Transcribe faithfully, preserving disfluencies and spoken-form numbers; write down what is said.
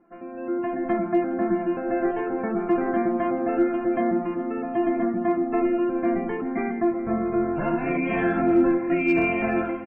I am the fear.